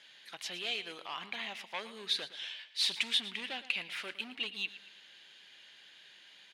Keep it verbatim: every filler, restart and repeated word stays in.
sekretariatet og andre her fra Rådhuset, så du som lytter kan få et indblik i,